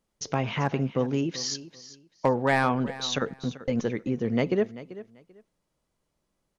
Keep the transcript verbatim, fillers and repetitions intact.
by having beliefs around certain things that are either negative